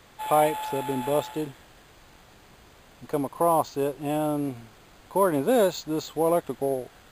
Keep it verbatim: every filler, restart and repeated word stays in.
pipes that have been busted and come across it, and according to this, this electrical